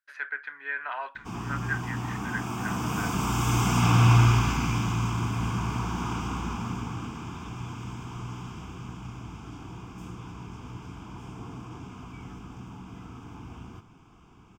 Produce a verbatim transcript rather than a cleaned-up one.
sepetin bir yerine altın bulunabilir diye düşünerek planladım.